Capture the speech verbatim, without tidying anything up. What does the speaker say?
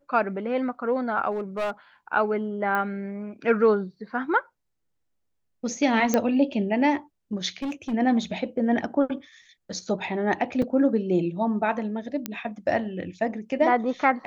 كارب اللي هي المكرونة او الب... او ال... آم، الرز، فاهمة؟ بصي انا عايزه اقول لك ان انا مشكلتي ان انا مش بحب ان انا اكل الصبح، يعني انا اكلي كله بالليل، اللي هو من بعد المغرب لحد بقى الفجر لا كده. دي كارثة.